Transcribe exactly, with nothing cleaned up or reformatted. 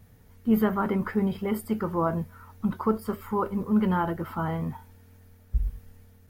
Dieser war dem König lästig geworden und kurz zuvor in Ungnade gefallen.